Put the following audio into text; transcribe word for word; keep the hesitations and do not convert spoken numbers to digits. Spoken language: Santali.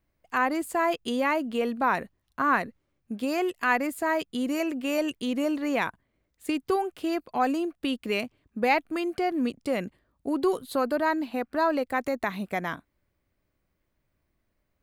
ᱟᱨᱮᱥᱟᱭ ᱮᱭᱟᱭ ᱜᱮᱞᱵᱟᱨ ᱟᱨ ᱜᱮᱞ ᱟᱨᱮᱥᱟᱭ ᱤᱨᱟᱹᱞ ᱜᱮᱞ ᱤᱨᱟᱹᱞ ᱨᱮᱭᱟᱜ ᱥᱤᱛᱩᱝ ᱠᱷᱮᱯ ᱚᱞᱤᱢᱯᱤᱠ ᱨᱮ ᱵᱮᱰᱢᱤᱱᱴᱚᱱ ᱢᱤᱫᱴᱟᱝ ᱩᱫᱩᱜ ᱥᱚᱫᱚᱨᱟᱱ ᱦᱮᱯᱨᱟᱣ ᱞᱮᱠᱟᱛᱮ ᱛᱟᱦᱮᱸᱠᱟᱱᱟ ᱾